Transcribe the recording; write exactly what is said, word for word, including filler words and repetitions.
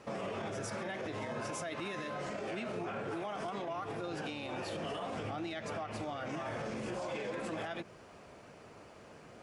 It's connected here. It's this idea that we, we want to unlock those games on the Xbox One from having